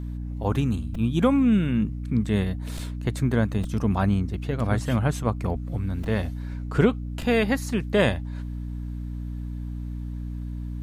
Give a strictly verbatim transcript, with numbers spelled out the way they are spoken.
어린이 이런 이제 계층들한테 주로 많이 이제 피해가 발생을 할 수밖에 없, 없는데 그렇게 했을 때